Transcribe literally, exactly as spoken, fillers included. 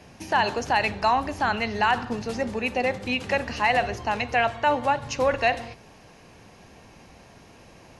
साल को सारे गांव के सामने लात घूंसों से बुरी तरह पीटकर घायल अवस्था में तड़पता हुआ छोड़कर